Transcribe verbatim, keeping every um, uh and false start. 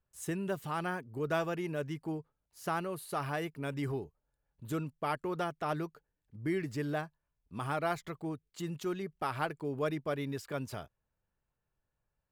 सिन्धफाना गोदावरी नदीको सानो सहायक नदी हो जुन पाटोदा तालुक, बिड जिल्ला, महाराष्ट्रको चिन्चोली पाहाडको वरिपरि निस्कन्छ।